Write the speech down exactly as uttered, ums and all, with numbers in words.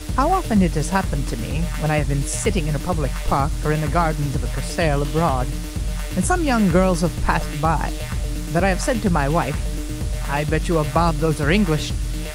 How often it has happened to me when I have been sitting in a public park or in the gardens of a cursaal abroad, and some young girls have passed by, that I have said to my wife, "I bet you a bob those are English,"